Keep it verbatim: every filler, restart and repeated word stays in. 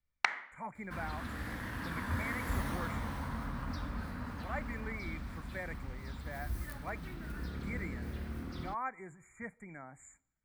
talking about the mechanics of worship. What I believe prophetically is that, like Gideon, God is shifting us